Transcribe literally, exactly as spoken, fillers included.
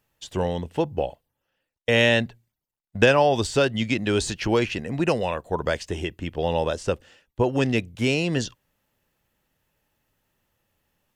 is throwing the football. And then all of a sudden you get into a situation, and we don't want our quarterbacks to hit people and all that stuff, but when the game is